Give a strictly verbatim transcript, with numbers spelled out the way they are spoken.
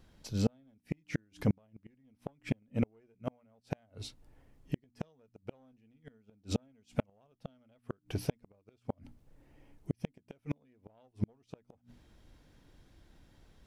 Its design and features combine beauty and function in a way that no one else has. You can tell that the Bell engineers and designers spent a lot of time and effort to think about this one. We think it definitely evolves motorcycle